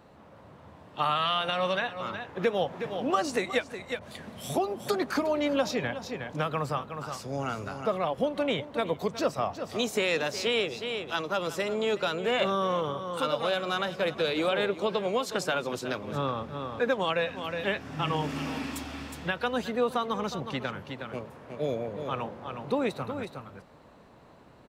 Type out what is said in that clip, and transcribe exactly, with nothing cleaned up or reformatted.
ああ、なるほどね。でもでもマジでいやいや本当に苦労人らしいね。中野さん。そうなんだ。だから本当になんかこっちはさに世だし、あの多分先入観であの親の七光って言われることももしかしたらあるかもしれないもんね。でもあれえあの中野英雄さんの話も聞いたのよ。聞いたのよ。あのあのどういう人なんですか。